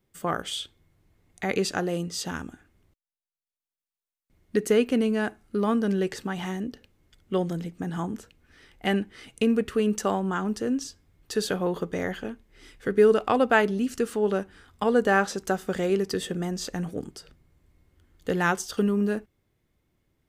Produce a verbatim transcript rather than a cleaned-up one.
farce. Er is alleen samen. De tekeningen London Licks My Hand, Londen likt mijn hand, en In Between Tall Mountains, Tussen hoge bergen, verbeelden allebei liefdevolle, alledaagse taferelen tussen mens en hond. De laatstgenoemde